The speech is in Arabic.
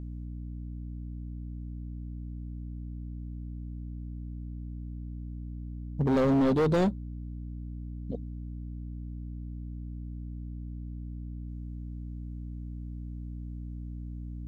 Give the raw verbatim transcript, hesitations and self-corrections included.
طب لو الموضوع ده